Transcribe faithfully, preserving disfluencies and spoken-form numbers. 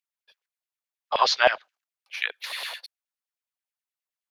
Oh, snap. Shit.